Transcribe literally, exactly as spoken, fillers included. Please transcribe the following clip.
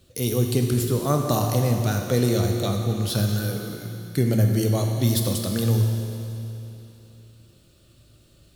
ei oikein pysty antaa enempää peliaikaa kuin sen kymmenen viisitoista minuuttia.